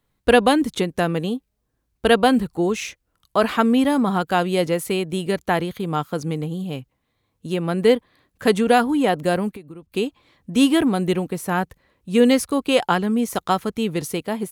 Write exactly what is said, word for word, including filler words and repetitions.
پربندھ چنتامنی، پربندھ کوش اور ہمّیرا مہاکاویہ جیسے دیگر تاریخی مآخذ میں نہیں ہے یہ مندر کھجوراہو یادگاروں کے گروپ کے دیگر مندروں کے ساتھ یونیسکو کے عالمی ثقافتی ورثے کا حصہ